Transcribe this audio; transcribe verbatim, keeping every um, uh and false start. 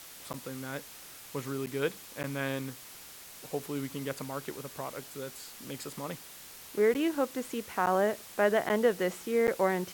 something that was really good, and then hopefully we can get to market with a product that makes us money. Where do you hope to see Palette by the end of this year or in